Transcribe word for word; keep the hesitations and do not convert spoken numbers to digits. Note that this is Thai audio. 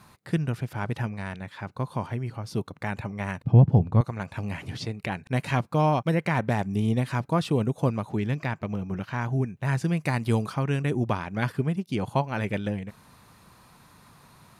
ขึ้นรถไฟฟ้าไปทำงานนะครับก็ขอให้มีความสุขกับการทำงานเพราะว่าผมก็กำลังทำงานอยู่เช่นกันนะครับก็บรรยากาศแบบนี้นะครับก็ชวนทุกคนมาคุยเรื่องการประเมินมูลค่าหุ้นนะซึ่งเป็นการโยงเข้าเรื่องได้อุบาทมากคือไม่ได้เกี่ยวข้องอะไรกันเลยนะ